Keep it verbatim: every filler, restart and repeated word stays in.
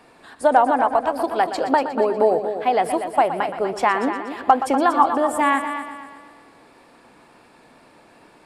Do đó mà nó có tác dụng là chữa bệnh, bồi bổ hay là giúp khỏe mạnh cường tráng. Bằng chứng là họ đưa ra